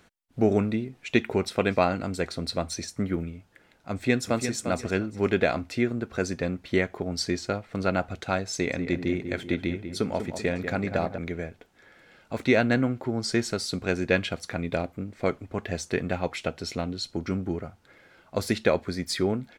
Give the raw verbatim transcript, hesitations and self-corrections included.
Burundi steht kurz vor den Wahlen am sechsundzwanzigsten Juni. Am vierundzwanzigsten April wurde der amtierende Präsident Pierre Nkurunziza von seiner Partei C N D D F D D zum offiziellen Kandidaten gewählt. Auf die Ernennung Nkurunzizas zum Präsidentschaftskandidaten folgten Proteste in der Hauptstadt des Landes, Bujumbura. Aus Sicht der Opposition